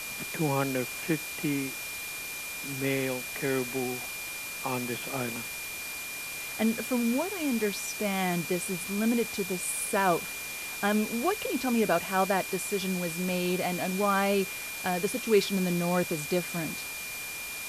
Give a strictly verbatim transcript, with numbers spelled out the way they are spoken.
two hundred fifty male caribou on this island. And from what I understand, this is limited to the south. Um, what can you tell me about how that decision was made and, and why uh, the situation in the north is different?